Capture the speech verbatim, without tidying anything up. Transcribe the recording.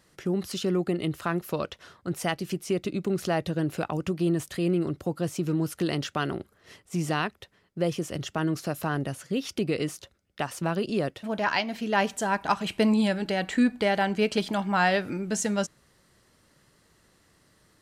Diplompsychologin in Frankfurt und zertifizierte Übungsleiterin für autogenes Training und progressive Muskelentspannung. Sie sagt, welches Entspannungsverfahren das Richtige ist, das variiert. Wo der eine vielleicht sagt, ach, ich bin hier der Typ, der dann wirklich noch mal ein bisschen was